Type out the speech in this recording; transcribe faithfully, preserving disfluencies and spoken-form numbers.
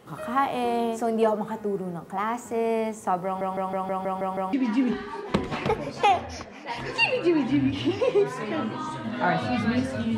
kakain. So, hindi ako makaturo ng classes. Sobrang rong rong rong rong rong rong rong. Jimmy, Jimmy. Jimmy, Jimmy, Jimmy. Alright, excuse me, excuse me.